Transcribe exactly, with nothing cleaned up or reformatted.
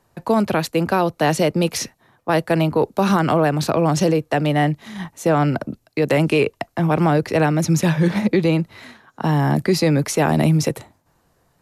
kontrastin kautta ja se, että miksi vaikka niin kuin pahan olemassaolon selittäminen, se on jotenkin varmaan yksi elämän semmoisia ydin ää, kysymyksiä aina ihmiset